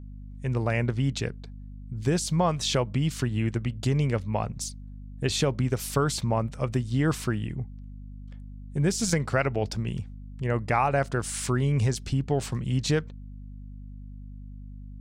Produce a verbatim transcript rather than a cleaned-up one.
in the land of Egypt. This month shall be for you the beginning of months. It shall be the first month of the year for you. And this is incredible to me. You know, God, after freeing his people from Egypt,